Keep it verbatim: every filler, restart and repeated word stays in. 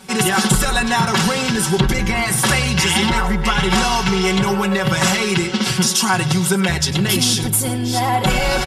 Yeah. Selling out arenas with big ass stages, and everybody loved me and no one ever hated. Just try to use imagination.